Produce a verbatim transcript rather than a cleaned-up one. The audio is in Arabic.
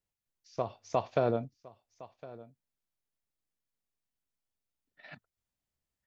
صح صح فعلا.